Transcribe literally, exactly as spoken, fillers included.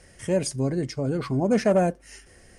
خرس وارد چادر شما بشود